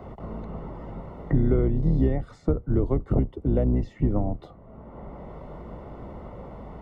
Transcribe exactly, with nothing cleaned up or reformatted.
Le Lierse le recrute l'année suivante.